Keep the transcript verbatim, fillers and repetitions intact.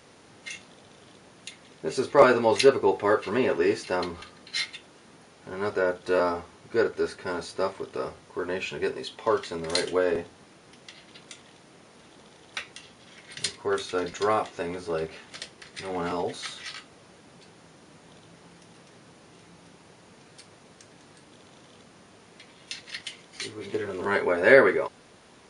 This is probably the most difficult part for me, at least. I'm, I'm not that uh, good at this kind of stuff with the coordination of getting these parts in the right way. Of course, I drop things like no one else. See if we can get it in the right way. There we go.